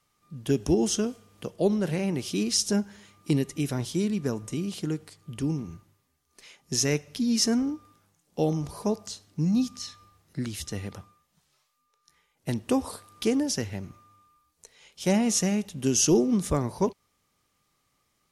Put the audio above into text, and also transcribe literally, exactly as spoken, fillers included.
de boze, de onreine geesten in het evangelie wel degelijk doen. Zij kiezen om God niet lief te hebben. En toch kennen ze hem. Gij zijt de Zoon van God.